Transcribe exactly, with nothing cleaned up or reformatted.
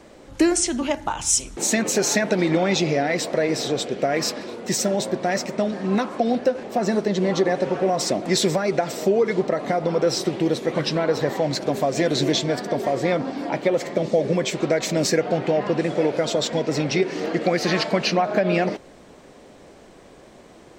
do repasse. cento e sessenta milhões de reais para esses hospitais, que são hospitais que estão na ponta fazendo atendimento direto à população. Isso vai dar fôlego para cada uma das estruturas para continuar as reformas que estão fazendo, os investimentos que estão fazendo, aquelas que estão com alguma dificuldade financeira pontual poderem colocar suas contas em dia e com isso a gente continuar caminhando.